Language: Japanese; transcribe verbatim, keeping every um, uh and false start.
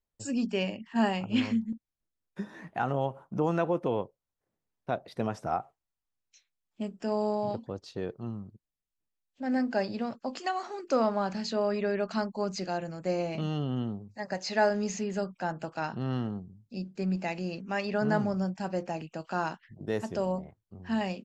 すぎて、はい。あの、あの、どんなことをたしてました？えっ旅と、行中。うん。まあなんかいろ、沖縄本島はまあ多少いろいろ観光地があるのうで、ん、なんか美ら海水族館とかうん、行ってみたり、まあいろんなもうん。の食べたりとか、ですよあと、ね。うん。はい。